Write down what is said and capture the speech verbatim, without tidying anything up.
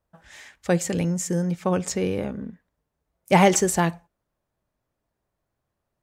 for ikke så længe siden i forhold til, øhm, jeg har altid sagt,